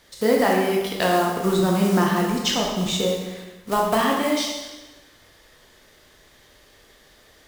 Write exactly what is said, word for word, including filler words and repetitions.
داره در یک روزنامه محلی چاپ میشه و بعدش